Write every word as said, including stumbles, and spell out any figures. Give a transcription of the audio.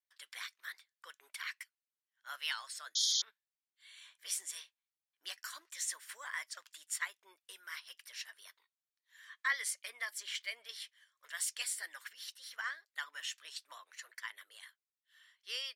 Der Bergmann, guten Tag. Oh, wer auch sonst. Hm? Wissen Sie, mir kommt es so vor, als ob die Zeiten immer hektischer werden. Alles ändert sich ständig und was gestern noch wichtig war, darüber spricht morgen schon keiner mehr. Jeden